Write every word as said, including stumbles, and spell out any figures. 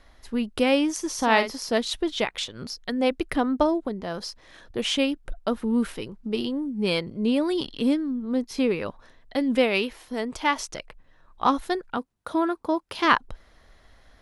We gaze aside to such projections, and they become bow windows, the shape of roofing being then nearly immaterial and very fantastic, often a conical cap.